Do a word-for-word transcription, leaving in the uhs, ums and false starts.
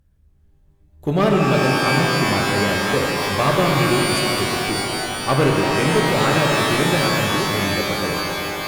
குமாரின் மகன் அனந்த்குமார் தயாரித்த பாபா மீது இசைத்தொகுப்பு அவரது எண்பத்தி ஆறாவது பிறந்த நாள் வெளியிடப்பட்டது.